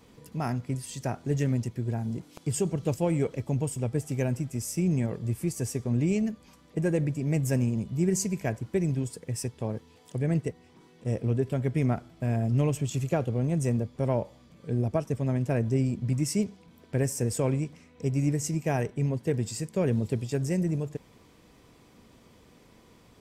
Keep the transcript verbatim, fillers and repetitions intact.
ma anche di società leggermente più grandi. Il suo portafoglio è composto da prestiti garantiti senior di first e second lien e da debiti mezzanini, diversificati per industria e settore. Ovviamente, eh, l'ho detto anche prima, eh, non l'ho specificato per ogni azienda, però la parte fondamentale dei B D C per essere solidi è di diversificare in molteplici settori, in molteplici aziende di molte